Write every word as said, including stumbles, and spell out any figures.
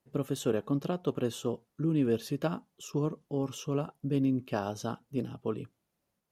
È professore a contratto presso l'Università Suor Orsola Benincasa di Napoli.